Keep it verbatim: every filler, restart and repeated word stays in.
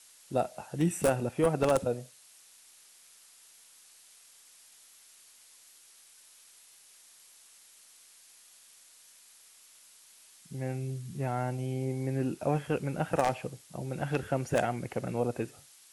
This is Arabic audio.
لا دي سهلة، في واحدة بقى تانية. من يعني من الأواخر، من آخر عشرة أو من آخر خمسة يا عم كمان ولا تزعل.